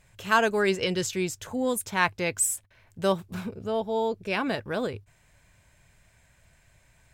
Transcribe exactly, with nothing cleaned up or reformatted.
categories, industries, tools, tactics, the the whole gamut, really.